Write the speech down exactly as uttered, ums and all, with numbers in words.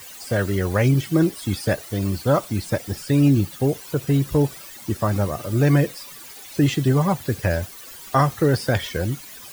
So rearrangements, you set things up, you set the scene, you talk to people, you find out about the limits. So you should do aftercare. After a session,